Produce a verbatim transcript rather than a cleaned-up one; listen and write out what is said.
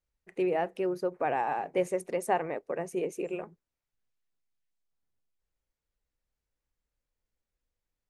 actividad que uso para desestresarme, por así decirlo.